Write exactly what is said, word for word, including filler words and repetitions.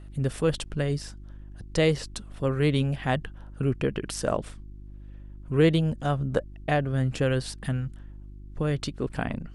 In the first place, a taste for reading had rooted itself. Reading of the adventurous and poetical kind.